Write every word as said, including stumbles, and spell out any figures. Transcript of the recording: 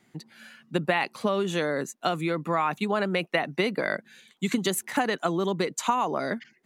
the back closures of your bra, if you want to make that bigger, you can just cut it a little bit taller